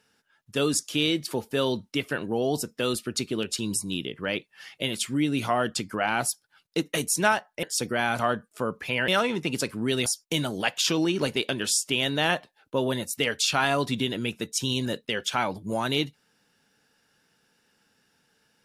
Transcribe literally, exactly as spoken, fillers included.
those kids fulfilled different roles that those particular teams needed, right? And it's really hard to grasp. It, it's not it's a grasp hard for parents. I don't even think it's like really intellectually, like they understand that. But when it's their child who didn't make the team that their child wanted,